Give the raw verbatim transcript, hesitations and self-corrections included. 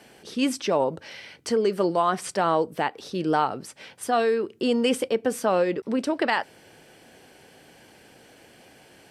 his job to live a lifestyle that he loves. So in this episode, we talk about